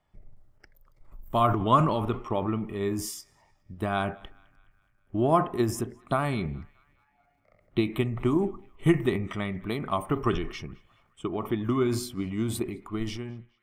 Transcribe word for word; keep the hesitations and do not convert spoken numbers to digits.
Part one of the problem is that what is the time taken to hit the inclined plane after projection? So what we'll do is we'll use the equation